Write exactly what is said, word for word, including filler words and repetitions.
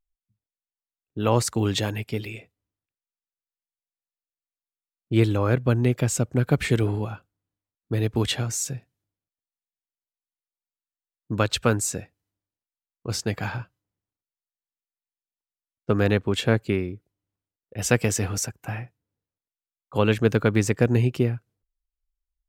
Law school जाने के लिए। ये लॉयर बनने का सपना कब शुरू हुआ? मैंने पूछा उससे। बचपन से, उसने कहा। तो मैंने पूछा कि ऐसा कैसे हो सकता है? कॉलेज में तो कभी जिक्र नहीं किया।